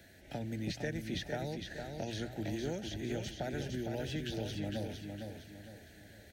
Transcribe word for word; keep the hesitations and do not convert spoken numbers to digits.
el Ministeri Fiscal, els acollidors i els pares biològics dels menors.